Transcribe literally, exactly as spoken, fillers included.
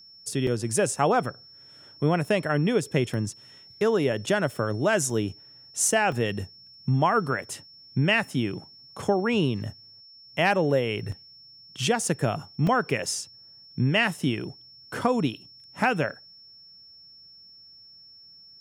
Studios exists. However, we want to thank our newest patrons, Ilya, Jennifer, Leslie, Savid, Margaret, Matthew, Corrine, Adelaide, Jessica, Marcus, Matthew, Cody, Heather,